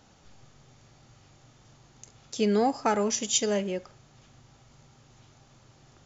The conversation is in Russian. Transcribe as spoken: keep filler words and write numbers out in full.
кино хороший человек